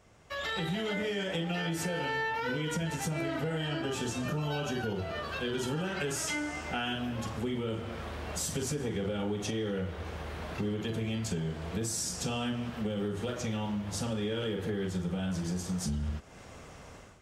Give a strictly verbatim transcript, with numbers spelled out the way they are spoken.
If you were here in ninety-seven, we attempted something very ambitious and chronological. It was relentless, and we were specific about which era we were dipping into. This time, we're reflecting on some of the earlier periods of the band's existence.